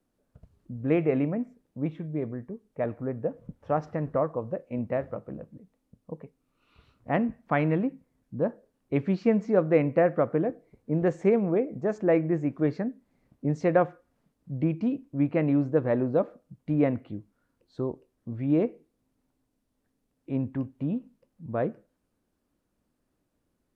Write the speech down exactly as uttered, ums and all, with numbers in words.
blade elements, we should be able to calculate the thrust and torque of the entire propeller blade. Okay. And finally, the efficiency of the entire propeller in the same way, just like this equation, instead of dt we can use the values of T and Q. So, V A into T by